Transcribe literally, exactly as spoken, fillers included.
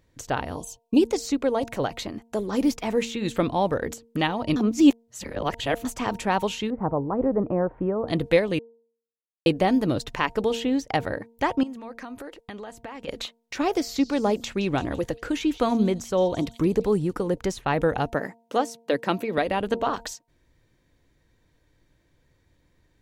styles. Meet the Super Light Collection, the lightest ever shoes from Allbirds. Now in Humsy, must-have travel shoes have a lighter-than-air feel and barely made them the most packable shoes ever. That means more comfort and less baggage. Try the Super Light Tree Runner with a cushy foam midsole and breathable eucalyptus fiber upper. Plus, they're comfy right out of the box.